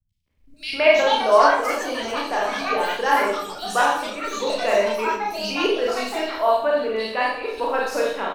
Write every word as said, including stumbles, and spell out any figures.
ਮੈਂ ਬੰਗਲੌਰ ਤੋਂ ਚੇन्नई तक की यात्रा ਲਈ ਬੱਸ ਟਿਕਟ ਬੁੱਕ ਕਰਨ ਲਈ ਡੀ ਪਰਸੈਂਟ ਆਫਰ ਮਿਲਣ ਕਰਕੇ ਬਹੁਤ ਖੁਸ਼ ਹਾਂ।